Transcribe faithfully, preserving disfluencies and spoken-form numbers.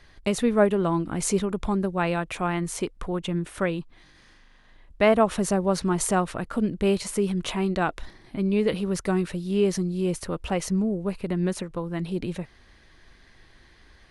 As we rode along, I settled upon the way I'd try and set poor Jim free. Bad off as I was myself, I couldn't bear to see him chained up, and knew that he was going for years and years to a place more wicked and miserable than he'd ever